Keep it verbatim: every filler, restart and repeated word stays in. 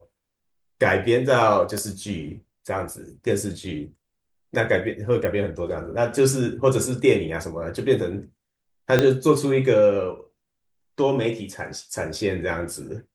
改编到就是剧这样子，电视剧，那改编会改编很多这样子，那就是或者是电影啊什么的，就变成他就做出一个多媒体产产线这样子。